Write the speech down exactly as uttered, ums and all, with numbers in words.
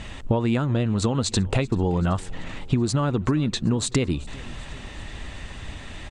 While the young man was honest and capable enough, he was neither brilliant nor steady.